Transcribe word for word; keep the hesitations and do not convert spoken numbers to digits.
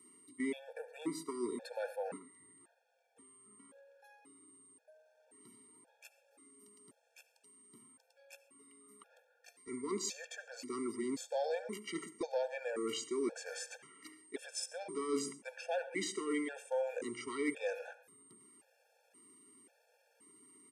to be installed into my phone. And once YouTube is done reinstalling, check if the login error still exists. If it still does, then try restarting your phone and try again.